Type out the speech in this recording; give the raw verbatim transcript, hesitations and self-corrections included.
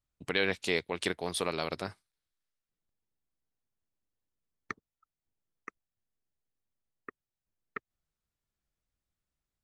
superiores que cualquier consola, la verdad.